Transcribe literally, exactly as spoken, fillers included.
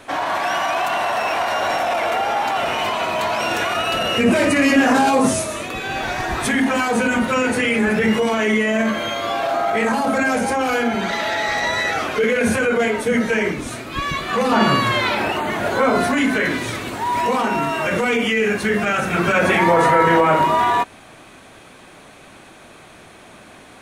Defected in the house. two thousand thirteen has been quite a year. In half an hour's time, we're going to celebrate two things. One, well, three things. One, the great year that two thousand thirteen was for everyone.